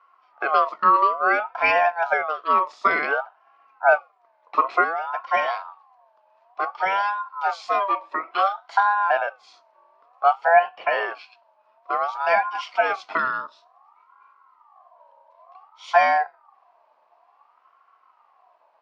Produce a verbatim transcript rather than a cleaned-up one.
It is only clear within the inside of controlling the plan. The plan descended for eighteen minutes before it crashed. There was no distress calls. Sir,